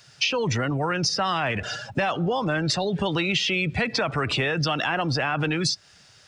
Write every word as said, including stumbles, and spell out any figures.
Children were inside. That woman told police she picked up her kids on Adams Avenue.